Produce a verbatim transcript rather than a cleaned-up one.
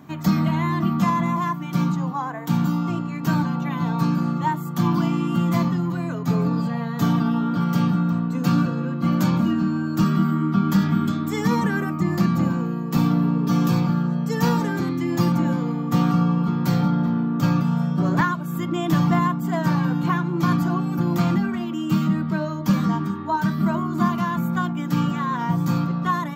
Hit you down, you got a half an inch of water. Think you're gonna drown. That's the way that the world goes round. Do do do do do do do do do do do do. Well, I was sitting in a bathtub, counting my toes, and when the radiator broke and the water froze, I got stuck in the ice. I thought I